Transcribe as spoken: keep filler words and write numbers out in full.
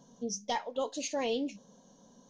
Is that Doctor Strange?